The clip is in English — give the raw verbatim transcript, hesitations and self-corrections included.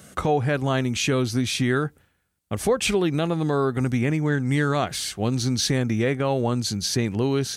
co-headlining shows this year. Unfortunately, none of them are going to be anywhere near us. One's in San Diego, one's in Saint Louis,